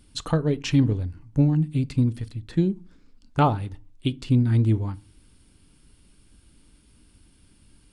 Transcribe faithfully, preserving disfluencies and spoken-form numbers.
Cartwright Chamberlain, born eighteen fifty-two, died eighteen ninety-one.